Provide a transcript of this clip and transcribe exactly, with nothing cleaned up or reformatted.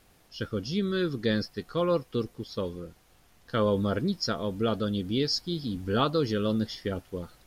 "Przechodzimy w gęsty kolor turkusowy, kałamarnica o blado-niebieskich i blado-zielonych światłach."